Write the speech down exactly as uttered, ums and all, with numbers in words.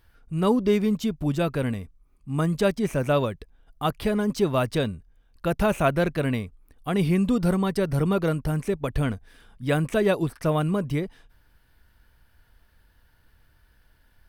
नऊ देवींची पूजा करणे, मंचाची सजावट, आख्यानांचे वाचन, कथा सादर करणे आणि हिंदू धर्माच्या धर्मग्रंथांचे पठण यांचा या उत्सवांमध्ये